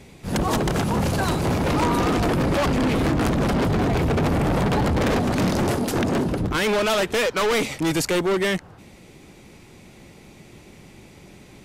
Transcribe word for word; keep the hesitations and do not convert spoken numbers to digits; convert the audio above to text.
I ain't going out like that. No way. Need the skateboard game?